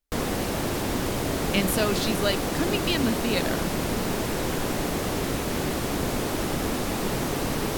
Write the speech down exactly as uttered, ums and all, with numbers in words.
And so she's like, come meet me in the theater.